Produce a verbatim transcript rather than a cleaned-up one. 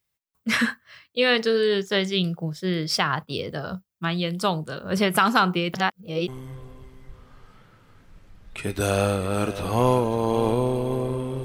因为就是最近股市下跌的蛮严重的，而且涨上跌下也